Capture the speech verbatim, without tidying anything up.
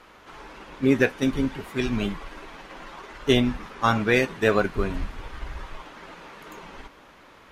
neither thinking to fill me in on where they were going.